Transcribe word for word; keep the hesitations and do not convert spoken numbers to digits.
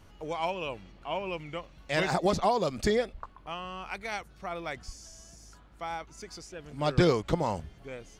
Well, all of them. All of them don't. And I, what's all of them? Ten? Uh, I got probably like five, six or seven. My dude, come on. That's